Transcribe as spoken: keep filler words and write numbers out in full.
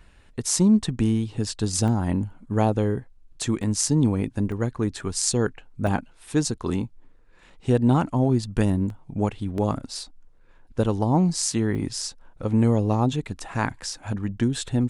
It seemed to be his design rather to insinuate than directly to assert that, physically, he had not always been what he was, that a long series of neurologic attacks had reduced him